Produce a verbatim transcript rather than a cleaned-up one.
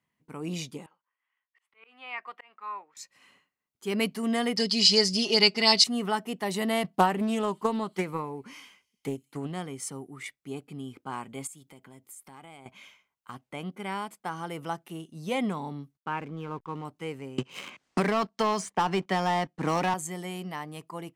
projížděl. Stejně jako ten kouř. Těmi tunely totiž jezdí i rekreační vlaky tažené parní lokomotivou. Ty tunely jsou už pěkných pár desítek let staré a tenkrát tahaly vlaky jenom parní lokomotivy. Proto stavitelé prorazili na několik